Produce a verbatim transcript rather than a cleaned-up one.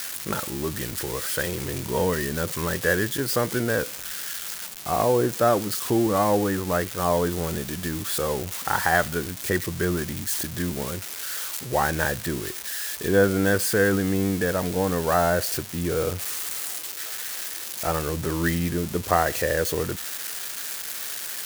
I'm not looking for fame and glory or nothing like that. It's just something that I always thought was cool. I always liked and I always wanted to do. So I have the capabilities to do one. Why not do it? It doesn't necessarily mean that I'm going to rise to be a, I don't know, the Reed of the podcast or the